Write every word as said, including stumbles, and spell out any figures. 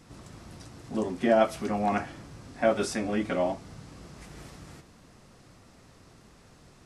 little gaps. We don't want to have this thing leak at all.